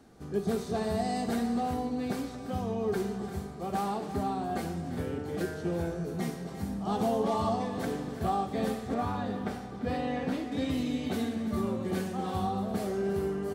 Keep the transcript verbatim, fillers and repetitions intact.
It's a sad and lonely story, but I'll try and make it short. I'm a walking, talking, crying, barely bleeding, broken heart.